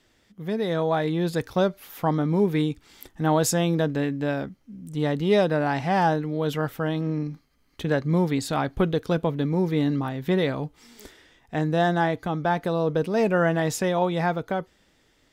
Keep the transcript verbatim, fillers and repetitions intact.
video, I used a clip from a movie, and I was saying that the, the, the idea that I had was referring to that movie. So I put the clip of the movie in my video, and then I come back a little bit later and I say, oh, you have a copy.